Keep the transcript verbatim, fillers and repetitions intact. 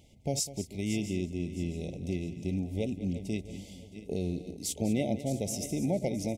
poste pour créer des, des, des, des, des nouvelles unités. Euh, ce qu'on est en train d'assister, moi par exemple,